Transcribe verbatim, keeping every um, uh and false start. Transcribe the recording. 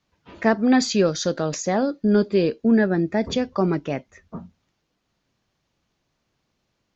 Cap nació sota el cel no té un avantatge com aquest.